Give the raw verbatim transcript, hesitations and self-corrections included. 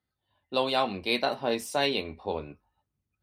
老友唔記得去西營盤